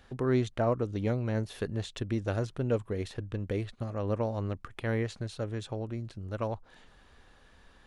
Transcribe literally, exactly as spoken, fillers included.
Tilbury's doubt of the young man's fitness to be the husband of Grace had been based not a little on the precariousness of his holdings and little